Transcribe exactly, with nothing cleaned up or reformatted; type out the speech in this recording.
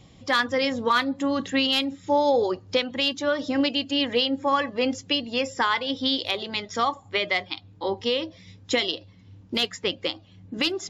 Answer is one, to, three and four. Temperature, humidity, rainfall, wind speed, ये सारे ही elements of weather हैं। Okay, चलिए next देखते हैं। विंड